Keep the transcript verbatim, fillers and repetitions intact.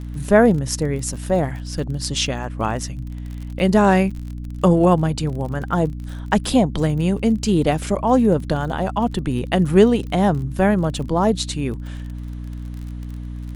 "Very mysterious affair," said Missus Shadd, rising. "And I... Oh, well, my dear woman, I... I can't blame you. Indeed, after all you have done, I ought to be, and really am, very much obliged to you.